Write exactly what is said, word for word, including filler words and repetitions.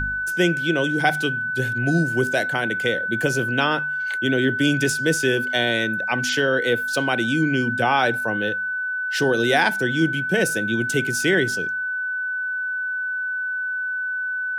think, you know, you have to move with that kind of care, because if not, you know, you're being dismissive. And I'm sure if somebody you knew died from it shortly after, you would be pissed and you would take it seriously.